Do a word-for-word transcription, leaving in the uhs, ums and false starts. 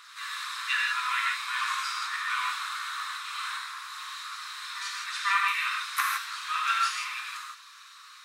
It's probably